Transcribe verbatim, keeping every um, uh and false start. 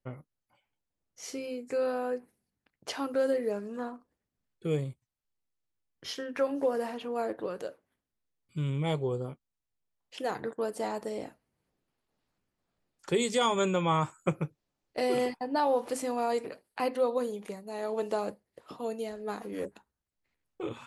嗯，是一个唱歌的人吗？对，是中国的还是外国的？嗯，外国的，是哪个国家的呀？可以这样问的吗？诶，那我不行，我要一个挨个问一遍，那要问到猴年马月。